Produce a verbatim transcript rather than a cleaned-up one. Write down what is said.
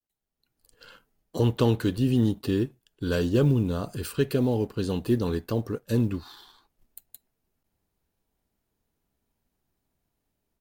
En tant que divinité, la Yamuna est fréquemment représentée dans les temples hindous.